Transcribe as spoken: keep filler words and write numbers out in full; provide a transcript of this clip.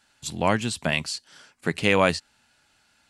largest banks for K Y C